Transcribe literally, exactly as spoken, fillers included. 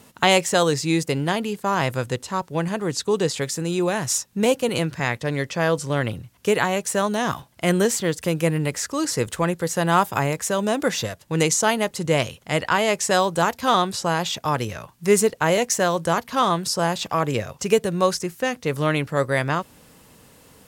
I X L is used in ninety-five of the top one hundred school districts in the U S Make an impact on your child's learning. Get I X L now. And listeners can get an exclusive twenty percent off I X L membership when they sign up today at IXL.com slash audio. Visit IXL.com slash audio to get the most effective learning program out.